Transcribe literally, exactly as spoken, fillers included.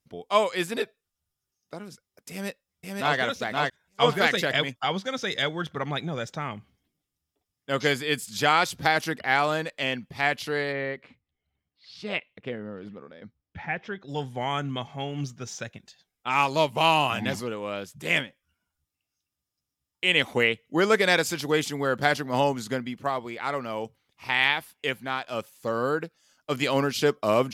Oh, isn't it? I thought it was. Damn it! Damn it! No, I, I gotta fact. Say, I was gonna say. Ed, I was gonna say Edwards, but I'm like, no, that's Tom. No, because it's Josh Patrick Allen and Patrick. Shit, I can't remember his middle name. Patrick Lavon Mahomes the second. Ah, Lavon. That's what it was. Damn it. Anyway, we're looking at a situation where Patrick Mahomes is going to be probably, I don't know, half, if not a third of the ownership of